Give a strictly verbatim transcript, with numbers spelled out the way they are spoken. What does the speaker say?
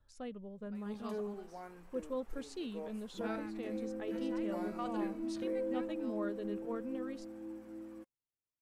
citable than my own, which will perceive in the circumstances I detail above, nothing more than an ordinary